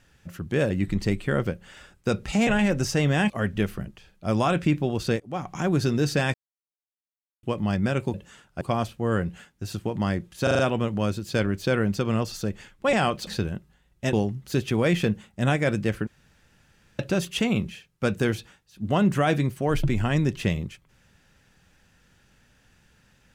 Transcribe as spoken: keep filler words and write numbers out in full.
forbid, you can take care of it. The pain I had the same accident are different. A lot of people will say, wow, I was in this accident, what my medical costs were, and this is what my settlement was, et cetera, et cetera. And someone else will say, way out, it's an accident and situation, and I got a different. It does change, but there's one driving force behind the change.